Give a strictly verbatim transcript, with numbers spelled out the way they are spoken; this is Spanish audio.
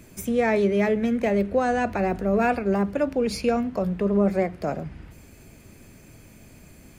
Parecía idealmente adecuada para probar la propulsión con turborreactor.